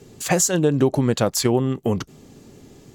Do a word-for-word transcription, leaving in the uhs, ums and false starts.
fesselnden Dokumentationen und